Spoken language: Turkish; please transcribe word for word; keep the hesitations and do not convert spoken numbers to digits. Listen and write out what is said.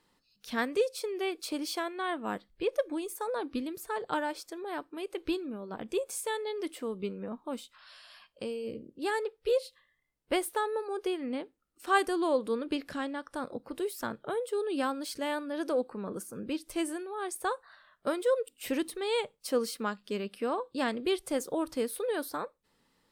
kendi içinde çelişenler var. Bir de bu insanlar bilimsel araştırma yapmayı da bilmiyorlar. Diyetisyenlerin de çoğu bilmiyor. Hoş. Ee, yani bir beslenme modelini faydalı olduğunu bir kaynaktan okuduysan önce onu yanlışlayanları da okumalısın. Bir tezin varsa önce onu çürütmeye çalışmak gerekiyor. Yani bir tez ortaya sunuyorsan